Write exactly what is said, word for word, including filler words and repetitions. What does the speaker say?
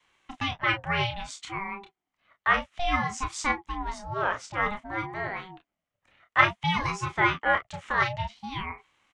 I think my brain is turned. I feel as if something was lost out of my mind. I feel as if I ought to find it here.